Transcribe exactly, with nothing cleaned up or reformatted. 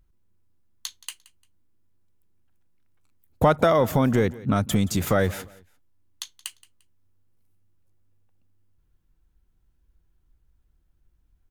Quarter of hundred na twenty-five.